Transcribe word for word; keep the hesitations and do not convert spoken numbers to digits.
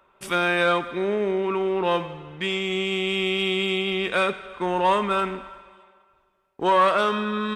فيقول ربي أكرمن وأما